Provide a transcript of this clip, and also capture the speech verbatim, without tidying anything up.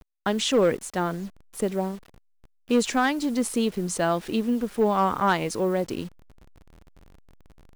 I'm sure it's done, said Ralph. He is trying to deceive himself even before our eyes already.